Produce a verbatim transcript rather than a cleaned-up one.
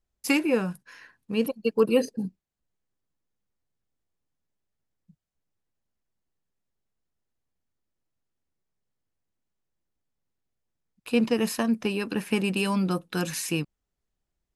¿Serio? Mira, qué curioso. Qué interesante. Yo preferiría un doctor, sí.